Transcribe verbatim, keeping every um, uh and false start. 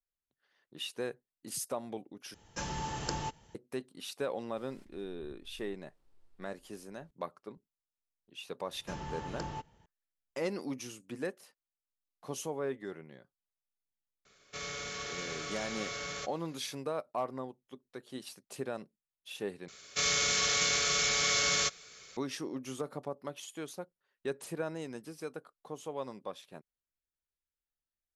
İşte İstanbul uçuş tek tek işte onların e, şeyine, merkezine baktım. İşte başkentlerine. En ucuz bilet Kosova'ya görünüyor. Ee, yani onun dışında Arnavutluk'taki işte Tiran şehrin. Bu işi ucuza kapatmak istiyorsak ya Tiran'a ineceğiz ya da Kosova'nın başkenti.